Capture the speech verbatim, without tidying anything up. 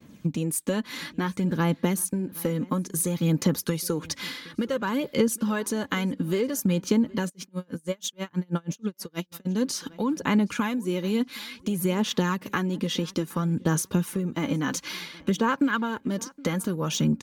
Dienste nach den drei besten Film- und Serientipps durchsucht. Mit dabei ist heute ein wildes Mädchen, das sich nur sehr schwer an der neuen Schule zurechtfindet, und eine Crime-Serie, die sehr stark an die Geschichte von Das Parfüm erinnert. Wir starten aber mit Denzel Washington.